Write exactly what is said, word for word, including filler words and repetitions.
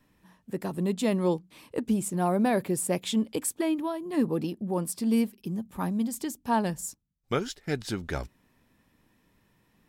The Governor-General, a Peace in Our Americas section, explained why nobody wants to live in the Prime Minister's palace. Most heads of government